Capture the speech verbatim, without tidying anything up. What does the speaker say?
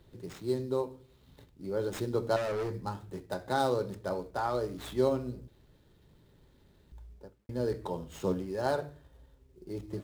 creciendo y vaya siendo cada vez más destacado en esta octava edición. Termina de consolidar este